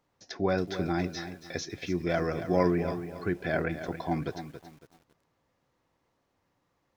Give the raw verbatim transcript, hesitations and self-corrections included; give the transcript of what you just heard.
Dwell tonight as if you were a warrior preparing for combat.